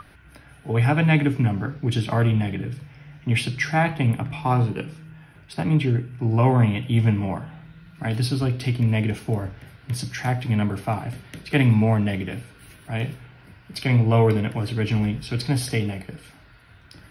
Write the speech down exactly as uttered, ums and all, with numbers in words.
Well, we have a negative number, which is already negative, and you're subtracting a positive. So that means you're lowering it even more, right? This is like taking negative four and subtracting a number five. It's getting more negative, right? It's getting lower than it was originally, so it's going to stay negative.